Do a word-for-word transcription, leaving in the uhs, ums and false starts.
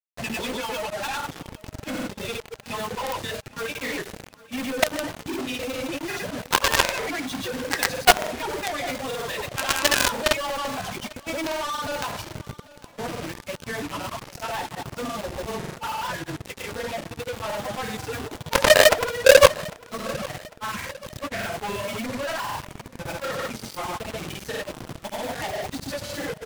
And we know what happened. They don't know it for years. You do it, you need it, you do it. I'm going to do this. I'm going to make it a little bit. I'm going to wait on that. You know on that. Take your hand outside. Come on, a little hard. Take your hand to the bottom. How are you doing? Well, you were out. He said, oh, it's just true.